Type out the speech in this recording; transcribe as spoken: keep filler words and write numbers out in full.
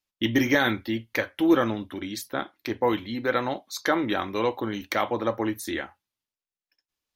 I briganti catturano un turista che poi liberano scambiandolo con il capo della polizia.